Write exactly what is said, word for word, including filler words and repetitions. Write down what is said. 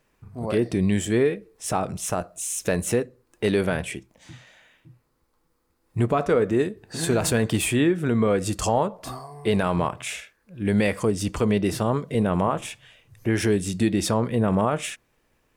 Ouais. OK, tu nous joué ça, ça vingt-sept et le vingt-huit. Nous pas tarder, sur la semaine qui suit, le mardi trente, oh. et un match. Le mercredi premier décembre, et un match. Le jeudi deux décembre, et un match.